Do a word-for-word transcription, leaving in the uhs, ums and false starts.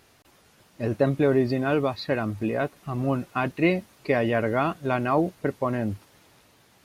El temple original va ser ampliat amb un atri que allargà la nau per ponent.